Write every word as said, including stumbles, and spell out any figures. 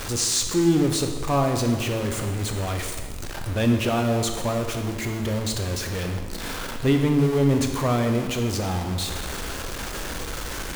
There's a scream of surprise and joy from his wife. And then Giles quietly withdrew downstairs again, leaving the women to cry in each other's arms.